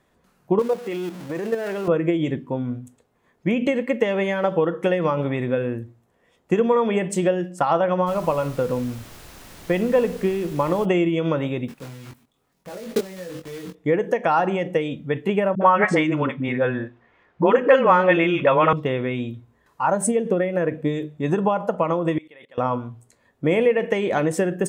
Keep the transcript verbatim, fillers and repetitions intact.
குடும்பத்தில் விருந்தினர்கள் வருகை இருக்கும். வீட்டிற்கு தேவையான பொருட்களை வாங்குவீர்கள். திருமண முயற்சிகள் சாதகமாக பலன் தரும். பெண்களுக்கு மனோதைரியம் அதிகரிக்கும். கலைத்துறையினருக்கு எடுத்த காரியத்தை வெற்றிகரமாக செய்து முடிப்பீர்கள். கொடுக்கல் வாங்கலில் கவனம் தேவை. அரசியல் துறையினருக்கு எதிர்பார்த்த பண உதவி கிடைக்கலாம். மேலிடத்தை அனுசரித்து